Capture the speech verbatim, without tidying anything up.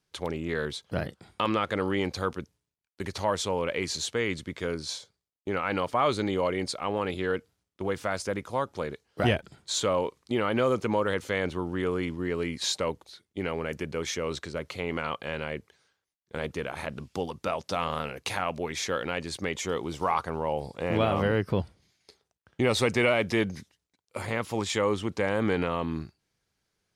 twenty years. Right. I'm not going to reinterpret the guitar solo to Ace of Spades because, you know, I know if I was in the audience, I want to hear it the way Fast Eddie Clarke played it. Right. Yeah. So, you know, I know that the Motorhead fans were really, really stoked, you know, when I did those shows because I came out and I and I did. I had the bullet belt on and a cowboy shirt, and I just made sure it was rock and roll. And, wow, um, very cool. You know, so I did. I did a handful of shows with them, and um,